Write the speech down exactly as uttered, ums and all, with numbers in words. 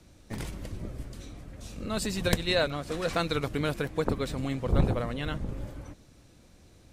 No sé si tranquilidad, ¿no? Segura está entre los primeros tres puestos, que eso es muy importante para mañana.